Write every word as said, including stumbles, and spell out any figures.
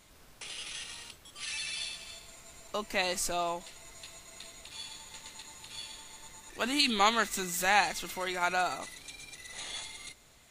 Okay, so what did he murmur to Zatch before he got up?